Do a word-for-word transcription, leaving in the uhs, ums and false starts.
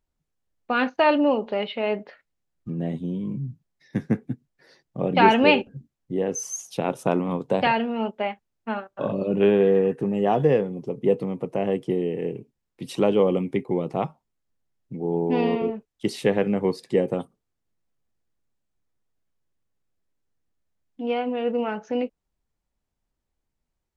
पांच साल में होता है शायद। नहीं। और गेस चार में। करो। यस, चार साल में होता है। चार में होता है। हाँ हाँ। और तुम्हें याद है, मतलब, या तुम्हें पता है कि पिछला जो ओलंपिक हुआ था वो हम्म। किस शहर ने होस्ट किया था? यार मेरे दिमाग से नहीं।